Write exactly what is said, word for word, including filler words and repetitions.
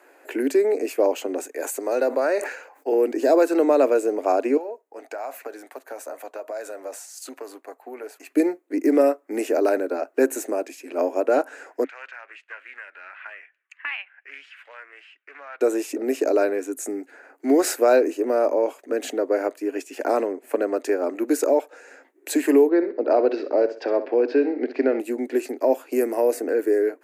Klüting. Ich war auch schon das erste Mal dabei und ich arbeite normalerweise im Radio und darf bei diesem Podcast einfach dabei sein, was super, super cool ist. Ich bin, wie immer, nicht alleine da. Letztes Mal hatte ich die Laura da und heute habe ich Davina da. Hi. Hi. Ich freue mich immer, dass ich nicht alleine sitzen muss, weil ich immer auch Menschen dabei habe, die richtig Ahnung von der Materie haben. Du bist auch Psychologin und arbeitest als Therapeutin mit Kindern und Jugendlichen, auch hier im Haus im L W L